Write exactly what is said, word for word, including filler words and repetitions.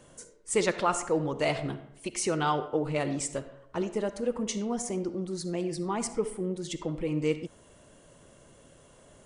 Seja clássica ou moderna, ficcional ou realista, a literatura continua sendo um dos meios mais profundos de compreender